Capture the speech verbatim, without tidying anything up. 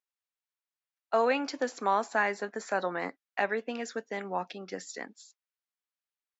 Owing to the small size of the settlement, everything is within walking distance.